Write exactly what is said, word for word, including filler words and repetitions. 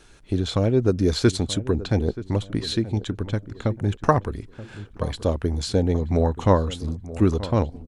He decided that the assistant superintendent must be seeking to protect the company's property by stopping the sending of more cars through the tunnel.